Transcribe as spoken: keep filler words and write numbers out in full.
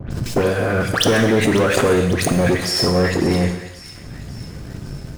بتعمل ايه دلوقتي؟ طيب بتمارس هوايات ايه؟